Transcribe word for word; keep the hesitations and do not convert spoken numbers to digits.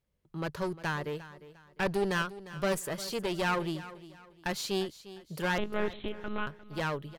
ꯃꯊꯧ ꯇꯥꯔꯦ, ꯑꯗꯨꯅ ꯕꯁ ꯑꯁꯤꯗ ꯌꯥꯎꯔꯤ ꯑꯁꯤ ꯗ꯭ꯔꯥꯏꯚꯔ ꯁꯤꯠ ꯑꯃ ꯌꯥꯎꯔꯤ꯫